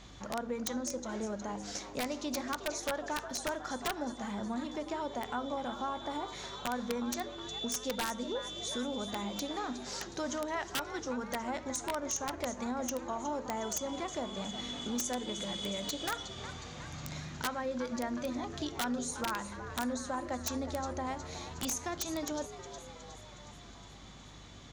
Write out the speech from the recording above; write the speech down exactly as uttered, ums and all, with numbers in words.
और व्यंजनों से पहले होता है। यानी कि जहाँ पर स्वर का स्वर खत्म होता है वहीं पे क्या होता है, अंग और अ आता है और व्यंजन उसके बाद ही शुरू होता है, ठीक ना। तो जो है अंग जो होता है उसको अनुस्वार कहते हैं और जो अ होता है उसे हम क्या कहते हैं, विसर्ग कहते हैं, ठीक ना। अब आइए जानते हैं कि अनुस्वार अनुस्वार का चिन्ह क्या होता है। इसका चिन्ह जो है